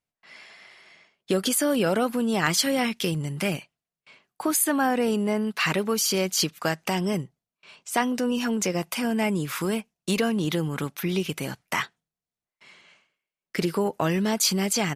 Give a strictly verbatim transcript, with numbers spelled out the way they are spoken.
여기서 여러분이 아셔야 할 게 있는데 코스 마을에 있는 바르보 씨의 집과 땅은 쌍둥이 형제가 태어난 이후에 이런 이름으로 불리게 되었다. 그리고 얼마 지나지 않아